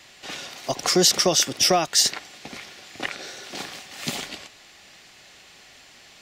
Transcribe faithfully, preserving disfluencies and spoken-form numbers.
are crisscrossed with tracks.